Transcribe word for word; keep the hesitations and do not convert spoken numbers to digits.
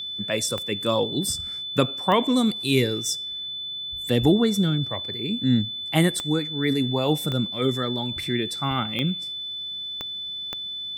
based off their goals. The problem is they've always known property mm. and it's worked really well for them over a long period of time.